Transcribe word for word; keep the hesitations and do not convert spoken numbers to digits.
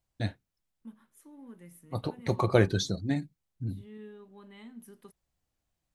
ね。まあ、そうですね。まあ、と、とっ彼はかかりとしてはね。うん。じゅうごねんずっと